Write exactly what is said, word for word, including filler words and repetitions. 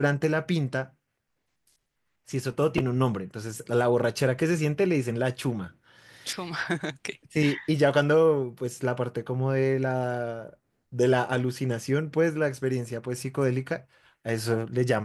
durante la pinta, si eso todo tiene un nombre, entonces a la borrachera que se siente le dicen la chuma. Chuma, ok. Sí, y ya cuando, pues la parte como de la, de la alucinación, pues la experiencia pues psicodélica, a eso le llaman